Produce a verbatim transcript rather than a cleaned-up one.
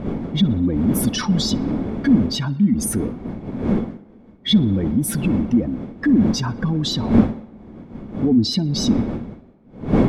让每一次出行更加绿色，让每一次用电更加高效。我们相信